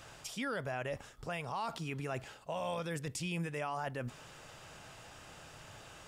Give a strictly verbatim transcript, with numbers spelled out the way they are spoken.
hear about it. Playing hockey, you'd be like, oh, there's the team that they all had to